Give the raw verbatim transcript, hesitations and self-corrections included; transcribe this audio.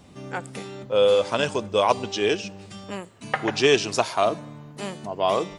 اوكي. آه حناخد عظم الدجاج والدجاج مزحد مع بعض.